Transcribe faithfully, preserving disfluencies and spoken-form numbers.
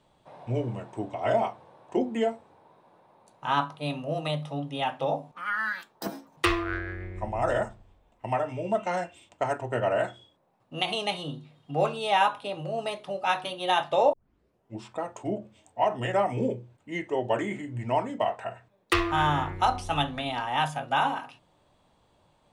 मुंह में थूकाया, थूक दिया। आपके मुंह में थूक दिया तो? हमारे हमारे मुंह में काहे काहे थूकेगा रे? नहीं नहीं, बोलिए आपके मुंह में थूक आके गिरा तो? उसका थूक और मेरा मुंह, ये तो बड़ी ही घिनौनी बात है। हाँ, अब समझ में आया सरदार।